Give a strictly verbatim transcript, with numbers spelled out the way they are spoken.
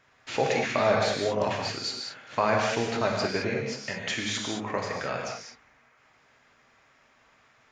forty-five sworn officers, five full-time civilians, and two school crossing guards.